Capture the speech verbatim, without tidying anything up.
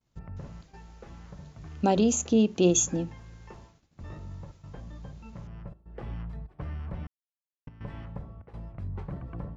Марийские песни.